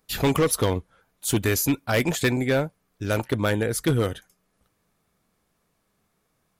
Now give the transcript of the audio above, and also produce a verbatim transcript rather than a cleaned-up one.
von Klotzkau, zu dessen eigenständiger Landgemeinde es gehört.